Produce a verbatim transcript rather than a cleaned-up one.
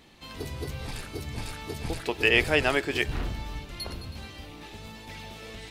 おっと、でかいナメクジ。